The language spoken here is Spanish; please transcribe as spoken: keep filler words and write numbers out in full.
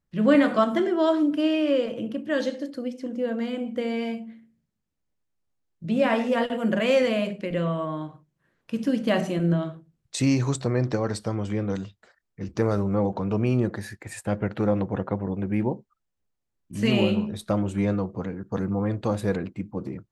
Pero bueno, contame vos en qué, en qué proyecto estuviste últimamente. Vi ahí algo en redes, pero ¿qué estuviste haciendo? Sí, justamente ahora estamos viendo el, el tema de un nuevo condominio que se, que se está aperturando por acá, por donde vivo. Y bueno, Sí, estamos viendo por el, por el momento hacer el tipo de,